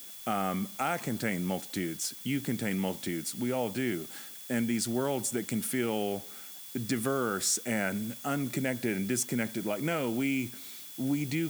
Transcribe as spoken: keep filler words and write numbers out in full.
Um, I contain multitudes. You contain multitudes. We all do. And these worlds that can feel diverse and unconnected and disconnected, like, no, we we do